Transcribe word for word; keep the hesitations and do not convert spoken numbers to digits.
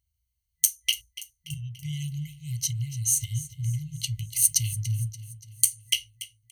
Omupiira gwa kinekye guri omu kibokisi kya bururu.